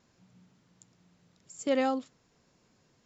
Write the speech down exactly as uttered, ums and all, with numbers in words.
сериал